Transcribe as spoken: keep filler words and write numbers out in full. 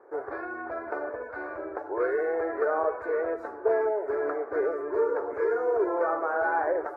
With your kiss, baby, you are my life.